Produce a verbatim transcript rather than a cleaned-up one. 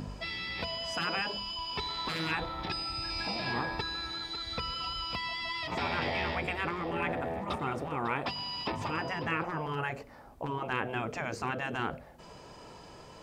seven, five, four. So that, you know, we can hit a harmonic at the fourth note as well, right? So I did that harmonic on that note too. So I did that